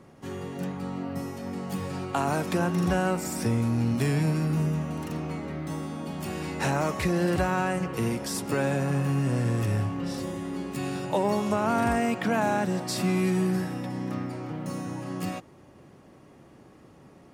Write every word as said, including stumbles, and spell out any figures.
I've got nothing new. How could I express all my gratitude?